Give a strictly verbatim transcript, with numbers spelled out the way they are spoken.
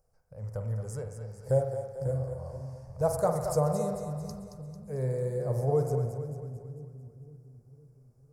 הם מתאמנים לזה. כן, כן. דווקא המקצוענים עברו את זה.